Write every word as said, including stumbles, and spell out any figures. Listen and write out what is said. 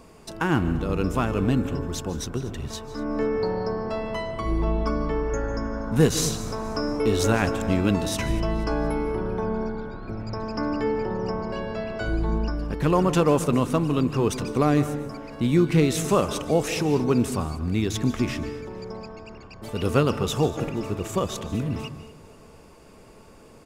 and our environmental responsibilities. This is that new industry. A kilometre off the Northumberland coast of Blyth, the U K's first offshore wind farm nears completion. The developers hope it will be the first of many.